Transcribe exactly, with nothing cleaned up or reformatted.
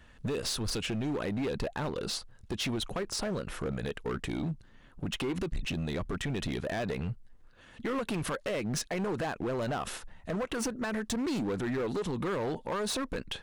This was such a new idea to Alice that she was quite silent for a minute or two, which gave the pigeon the opportunity of adding, "You're looking for eggs, I know that well enough, and what does it matter to me whether you're a little girl or a serpent?"